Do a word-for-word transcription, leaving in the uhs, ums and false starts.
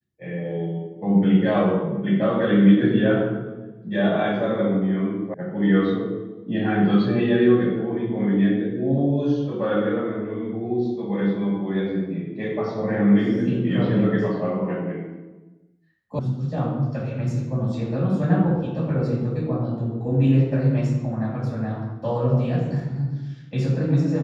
Eh, complicado, complicado que la invites ya, ya a esa reunión, fuera curioso. Y ajá, entonces ella dijo que tuvo un inconveniente justo para el día de la reunión y justo por eso no podía asistir. ¿Qué pasó realmente? Sí, Porque yo siento que correcto. pasó algo realmente. Nosotros llevamos tres meses conociéndonos. Suena poquito, pero siento que cuando tú convives tres meses con una persona todos los días, esos tres meses se